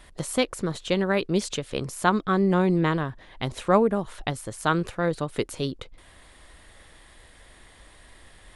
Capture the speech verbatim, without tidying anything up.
The sex must generate mischief in some unknown manner and throw it off as the sun throws off its heat.